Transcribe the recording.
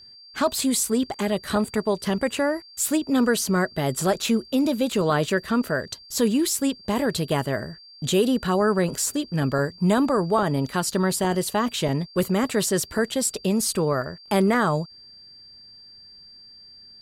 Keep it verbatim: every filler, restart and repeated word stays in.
Helps you sleep at a comfortable temperature? Sleep Number smart beds let you individualize your comfort, so you sleep better together. J D Power ranks Sleep Number number one in customer satisfaction with mattresses purchased in-store. And now,